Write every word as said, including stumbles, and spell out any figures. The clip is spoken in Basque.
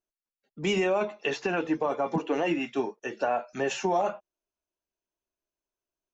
Bideoak estereotipoak apurtu nahi ditu, eta mezua